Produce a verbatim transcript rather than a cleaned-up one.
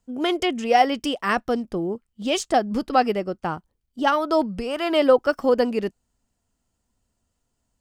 Augmented reality app ಅಂತೂ ಎಷ್ಟ್ ಅದ್ಭುತ್ವಾಗಿದೆ ಗೊತ್ತಾ?! ಯಾವ್ದೋ ಬೇರೆನೇ ಲೋಕಕ್ ಹೋದಂಗಿರುತ್.